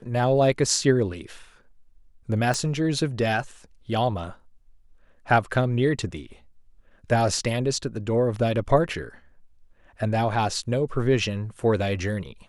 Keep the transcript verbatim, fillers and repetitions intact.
now like a sear leaf. The messengers of death, Yama, have come near to thee. Thou standest at the door of thy departure, and thou hast no provision for thy journey.